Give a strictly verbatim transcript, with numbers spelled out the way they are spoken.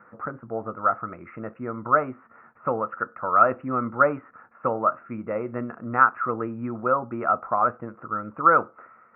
principles of the Reformation, if you embrace sola scriptura, if you embrace sola fide, then naturally you will be a Protestant through and through.